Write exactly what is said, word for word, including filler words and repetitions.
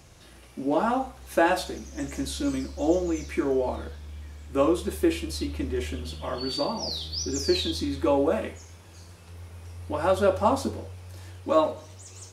While fasting and consuming only pure water, those deficiency conditions are resolved. The deficiencies go away. Well, how's that possible? Well,